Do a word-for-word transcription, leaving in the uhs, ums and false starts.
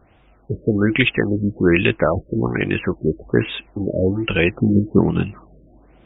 Es ermöglicht eine visuelle Darstellung eines Objektes in allen drei Dimensionen.